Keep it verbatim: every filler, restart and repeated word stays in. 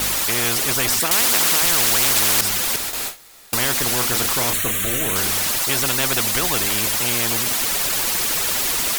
is, is a sign that higher wages for American workers across the board is an inevitability, and